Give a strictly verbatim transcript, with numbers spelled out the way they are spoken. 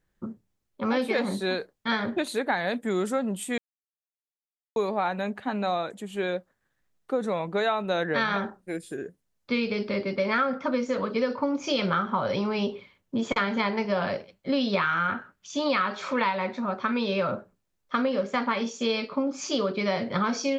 有没它有觉得很？确实，确嗯实感觉，比如说你去的话，能看到就是各种各样的人嘛，嗯。就是对对对对对，然后特别是我觉得空气也蛮好的，因为你想一下那个绿芽、新芽出来了之后，它们也有，它们有散发一些空气，我觉得，然后吸